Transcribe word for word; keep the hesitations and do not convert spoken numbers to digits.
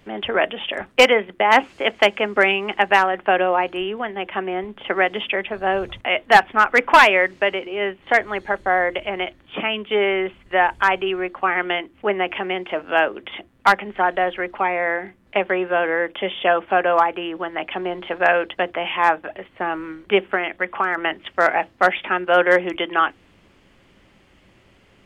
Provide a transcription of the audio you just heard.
and to register. It is best if they can bring a valid photo I D when they come in to register to vote. That's not required, but it is certainly preferred, and it changes the I D requirement when they come in to vote. Arkansas does require every voter to show photo I D when they come in to vote, but they have some different requirements for a first-time voter who did not